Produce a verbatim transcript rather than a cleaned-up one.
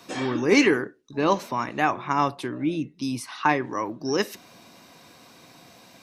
Or later, they'll find out how to read these hieroglyphs.